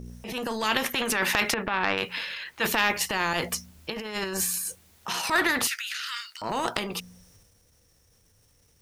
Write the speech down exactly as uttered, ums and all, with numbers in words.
I think a lot of things are affected by the fact that it is harder to be humble and